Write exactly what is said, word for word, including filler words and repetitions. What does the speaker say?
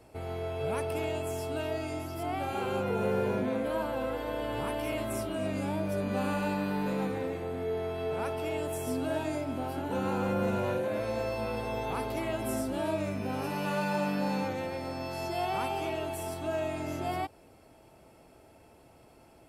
I can't slave tonight. I can't slave tonight. I can't slave tonight. I can't slave tonight. I can't slave.